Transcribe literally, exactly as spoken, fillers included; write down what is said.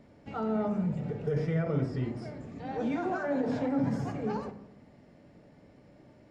Um, the Shamu seats. You were in the Shamu seats.